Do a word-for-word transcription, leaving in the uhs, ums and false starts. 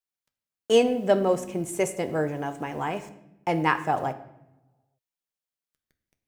in the most consistent version of my life, and that felt like